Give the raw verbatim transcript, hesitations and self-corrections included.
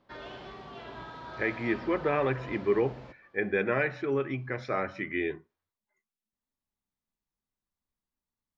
Hy gie fuordaliks yn berop en dêrnei sil er yn kassaasje gean.